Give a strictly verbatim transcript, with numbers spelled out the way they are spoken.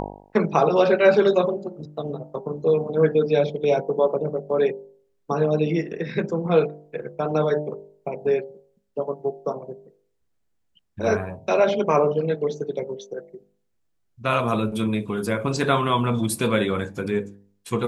ভালোবাসাটা আসলে তখন তো বুঝতাম না, তখন তো মনে হইতো যে আসলে এত বকা ঝকা করে মাঝে মাঝে গিয়ে তোমার কান্না পাইতো তাদের যখন বকতো আমাদেরকে। আহ, হ্যাঁ, তারা আসলে ভালোর জন্য করছে যেটা করছে আর কি। তারা ভালোর জন্যই করেছে, এখন সেটা আমরা আমরা বুঝতে পারি অনেকটা, যে ছোট